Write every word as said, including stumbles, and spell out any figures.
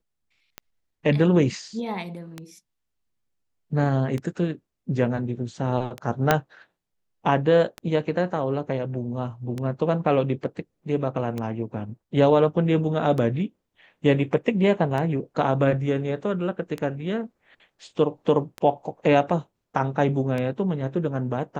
Edelweiss. Iya, Edelweiss. Nah, itu tuh jangan dirusak karena ada, ya kita tahu lah kayak bunga. Bunga tuh kan kalau dipetik dia bakalan layu kan. Ya walaupun dia bunga abadi, ya dipetik dia akan layu. Keabadiannya itu adalah ketika dia struktur pokok, eh apa, tangkai bunganya itu menyatu dengan batang.